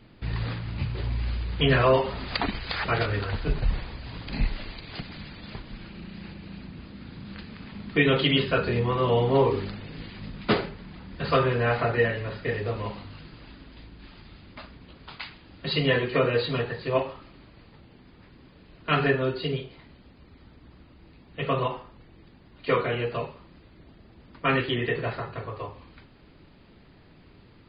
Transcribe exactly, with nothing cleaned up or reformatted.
稲を眺めます。冬の厳しさというものを思うそのような朝でありますけれども、死にある兄弟姉妹たちを安全のうちにこの教会へと招き入れてくださったこと、